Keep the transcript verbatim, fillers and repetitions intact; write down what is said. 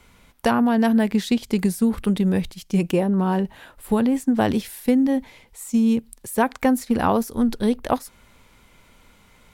da mal nach einer Geschichte gesucht und die möchte ich dir gern mal vorlesen, weil ich finde, sie sagt ganz viel aus und regt auch